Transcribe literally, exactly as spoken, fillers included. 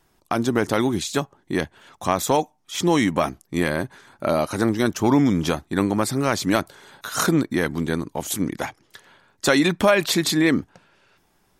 안전벨트 달고 계시죠? 예. 과속, 신호위반, 예. 아, 가장 중요한 졸음운전, 이런 것만 생각하시면 큰, 예, 문제는 없습니다. 자, 일팔칠칠 님.